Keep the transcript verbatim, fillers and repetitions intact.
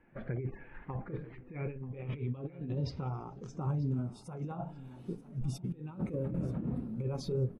Ez dakit, aurkeztearen beharri bagen, ez da hain zaila, bizipenak, beraz,